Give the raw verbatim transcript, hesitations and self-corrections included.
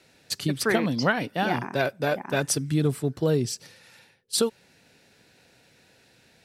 It keeps coming. Right. Yeah. yeah that, that, yeah. That's a beautiful place. So